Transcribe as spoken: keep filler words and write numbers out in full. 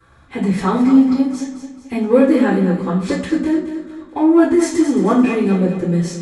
Had they found the Indians? And were they having a conflict with them? Or were they still wandering amid the mist?